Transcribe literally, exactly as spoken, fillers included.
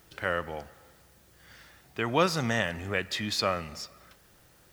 parable. There was a man who had two sons.